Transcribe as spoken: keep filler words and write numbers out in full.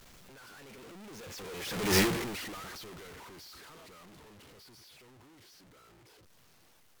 Nach einigen Umbesetzungen stabilisiert im Schlagzeuger Chris Cutler und Bassist John Greaves die Band.